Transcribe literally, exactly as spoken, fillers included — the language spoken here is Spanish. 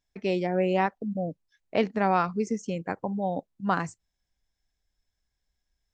que ella vea como el trabajo y se sienta como más